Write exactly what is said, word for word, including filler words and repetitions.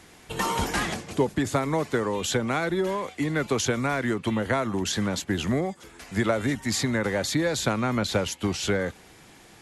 Το πιθανότερο σενάριο είναι το σενάριο του μεγάλου συνασπισμού, δηλαδή της συνεργασίας ανάμεσα στους